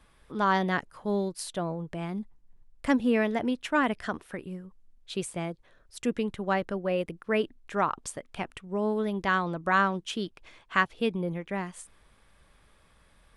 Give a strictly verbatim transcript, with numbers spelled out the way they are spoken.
Lie on that cold stone, Ben. Come here and let me try to comfort you," she said, stooping to wipe away the great drops that kept rolling down the brown cheek half hidden in her dress.